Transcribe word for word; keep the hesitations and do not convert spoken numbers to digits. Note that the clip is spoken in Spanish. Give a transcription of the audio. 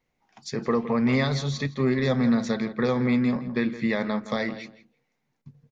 Se proponía sustituir y amenazar el predominio del Fianna Fáil.